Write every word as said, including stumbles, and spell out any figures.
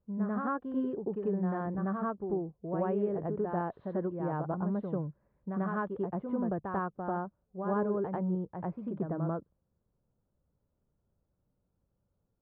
ꯅꯍꯥꯛꯀꯤ ꯎꯀꯤꯜꯅ ꯅꯍꯥꯛꯄꯨ ꯋꯥꯌꯦꯜ ꯑꯗꯨꯗ ꯁꯔꯨꯛ ꯌꯥꯕ ꯑꯃꯁꯨꯡ ꯅꯍꯥꯛꯀꯤ ꯑꯆꯨꯝꯕ ꯇꯥꯛꯄ ꯋꯥꯔꯣꯜ ꯑꯅꯤ ꯑꯁꯤꯒꯤꯗꯃꯛ